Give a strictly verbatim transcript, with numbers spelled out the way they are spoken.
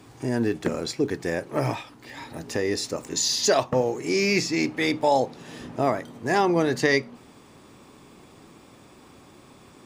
And it does. Look at that. Oh, God, I tell you, stuff is so easy, people. All right, now I'm going to take